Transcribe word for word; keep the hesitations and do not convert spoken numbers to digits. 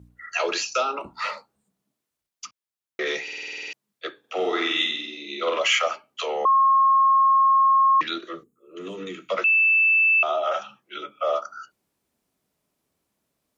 Auristano, e, e poi ho lasciato il, non il parco, il,